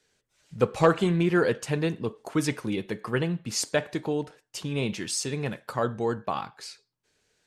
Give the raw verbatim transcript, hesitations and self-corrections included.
The parking meter attendant looked quizzically at the grinning, bespectacled teenager sitting in a cardboard box.